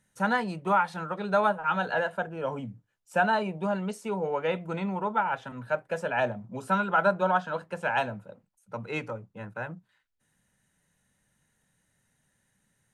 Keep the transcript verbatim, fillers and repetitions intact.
سنه يدوها عشان الراجل دوت عمل اداء فردي رهيب، سنه يدوها لميسي وهو جايب جونين وربع عشان خد كاس العالم، والسنه اللي بعدها ادوها له عشان واخد كاس العالم. فاهم؟ طب ايه طيب يعني؟ فاهم؟